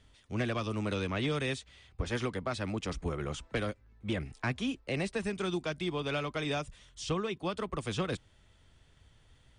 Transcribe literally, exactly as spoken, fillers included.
un elevado número de mayores, pues es lo que pasa en muchos pueblos. Pero bien, aquí, en este centro educativo de la localidad, solo hay cuatro profesores.